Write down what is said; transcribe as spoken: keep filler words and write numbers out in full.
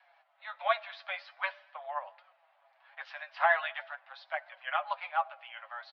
You're going through space with the world. It's an entirely different perspective. You're not looking up at the universe.